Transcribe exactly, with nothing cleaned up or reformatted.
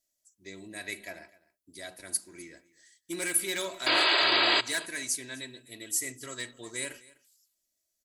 de una década ya transcurrida. Y me refiero a lo ya tradicional en, en el centro de poder